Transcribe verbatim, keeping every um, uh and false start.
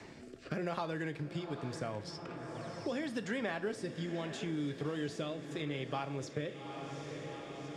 I don't know how they're going to compete with themselves. Well, here's the dream address if you want to throw yourself in a bottomless pit.